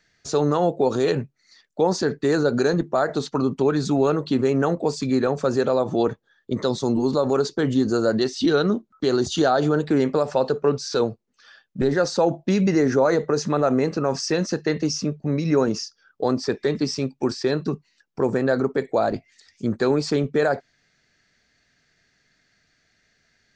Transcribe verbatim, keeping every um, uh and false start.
não ocorrer, com certeza, grande parte dos produtores o ano que vem não conseguirão fazer a lavoura. Então, são duas lavouras perdidas, a desse ano pela estiagem e o ano que vem pela falta de produção. Veja só, o P I B de Jóia é aproximadamente novecentos e setenta e cinco milhões, onde setenta e cinco por cento provém da agropecuária. Então, isso é imperativo.